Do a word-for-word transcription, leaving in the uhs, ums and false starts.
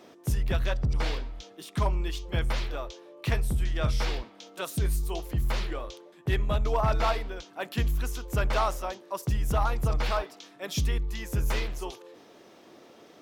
Zigaretten holen, ich komm nicht mehr wieder. Kennst du ja schon, das ist so wie früher. Immer nur alleine, ein Kind fristet sein Dasein. Aus dieser Einsamkeit entsteht diese Sehnsucht.